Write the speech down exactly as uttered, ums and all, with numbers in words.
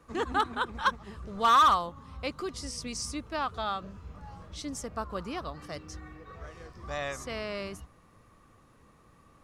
Wow! Écoute, je suis super... Euh, je ne sais pas quoi dire, en fait. Ben... C'est...